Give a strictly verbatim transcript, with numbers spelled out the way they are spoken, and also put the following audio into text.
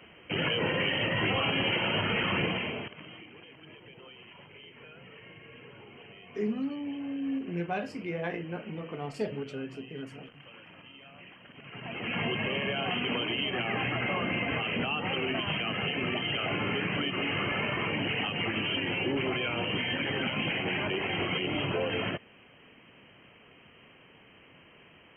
Mm, me parece que hay, no, no conoces mucho del sistema solar.